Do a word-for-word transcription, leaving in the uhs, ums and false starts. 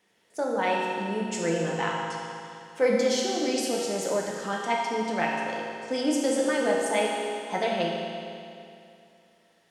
the life you dream about. For additional resources or to contact me directly, please visit my website, Heather Hayden.